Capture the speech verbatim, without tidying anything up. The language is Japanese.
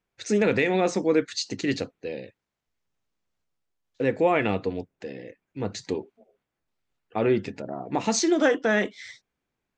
普通になんか電話がそこでプチって切れちゃって、で、怖いなと思って、まあちょっと歩いてたら、まあ橋の大体